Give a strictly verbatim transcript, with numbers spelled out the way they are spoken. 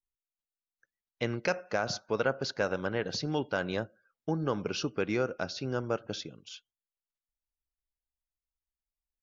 En cap cas podrà pescar de manera simultània un nombre superior a cinc embarcacions.